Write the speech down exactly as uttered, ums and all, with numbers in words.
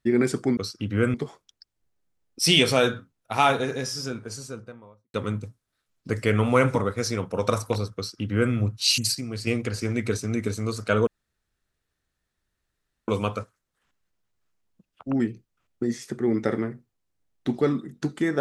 Llegan a ese punto. Y viven. Sí, o sea, ajá, e- ese es el, ese es el tema, básicamente. De que no mueren por vejez, sino por otras cosas, pues. Y viven muchísimo y siguen creciendo y creciendo y creciendo hasta que algo los mata. Uy, me hiciste preguntarme, ¿tú cuál, tú qué